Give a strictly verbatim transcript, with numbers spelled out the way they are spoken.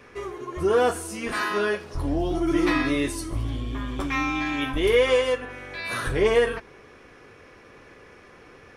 dass ich ein goldenes Wiener Herz